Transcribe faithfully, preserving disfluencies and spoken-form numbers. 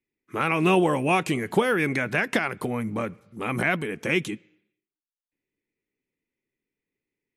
I don't know where a walking aquarium got that kind of coin, but I'm happy to take it.